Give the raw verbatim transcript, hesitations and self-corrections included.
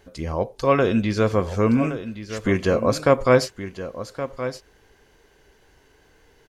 Die Hauptrolle in dieser Verfilmung spielt der Oscar-Preis spielt der Oscar-Preis